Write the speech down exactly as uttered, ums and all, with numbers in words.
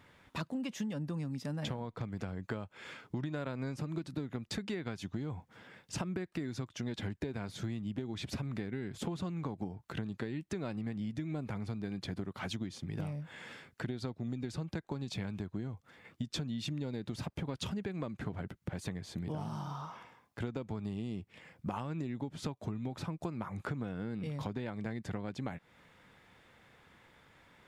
바꾼 게 준연동형이잖아요. 정확합니다. 그러니까 우리나라는 선거제도가 좀 특이해가지고요. 삼백 개 의석 중에 절대 다수인 이백오십삼 개를 소선거구, 그러니까 일 등 아니면 이 등만 당선되는 제도를 가지고 있습니다. 네. 그래서 국민들 선택권이 제한되고요. 이천이십 년에도 사표가 천이백만 표 발, 발생했습니다. 와. 그러다 보니 사십칠 석 골목 상권만큼은 예. 거대 양당이 들어가지 말